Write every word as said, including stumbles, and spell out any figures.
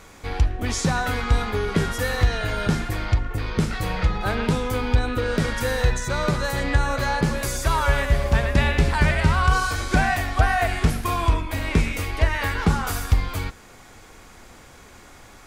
Wish I remember the dead, and we'll remember the dead so they know that we're sorry, and then carry on. Great ways fool me again, huh?